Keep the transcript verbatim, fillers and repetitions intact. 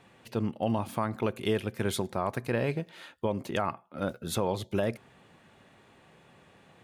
een onafhankelijk, eerlijk resultaat te krijgen. Want ja, uh, zoals blijkt,